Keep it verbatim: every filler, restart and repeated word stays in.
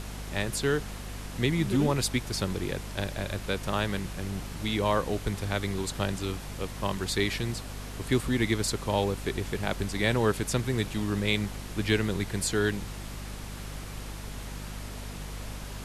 answer, maybe you do mm-hmm. want to speak to somebody at, at, at that time, and, and we are open to having those kinds of, of conversations. So feel free to give us a call if it, if it happens again, or if it's something that you remain legitimately concerned